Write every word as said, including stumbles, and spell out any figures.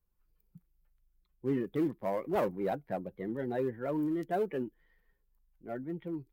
We had a timber pile. Well, we had felled the timber and I was rounding it out, and there'd been some